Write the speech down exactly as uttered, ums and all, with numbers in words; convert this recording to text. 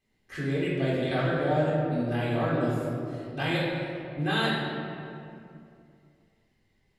Created by the outer god Nyarlath. Ny- not